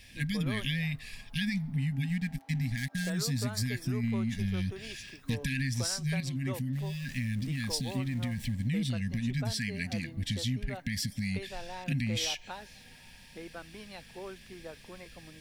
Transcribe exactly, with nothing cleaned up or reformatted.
E by the way, I, I think you, what you did with Indie Hackers is exactly uh, that that is, the, that is a winning formula, and yeah, it's not, you didn't do it through the newsletter, but you did the same idea, which is you picked basically a niche,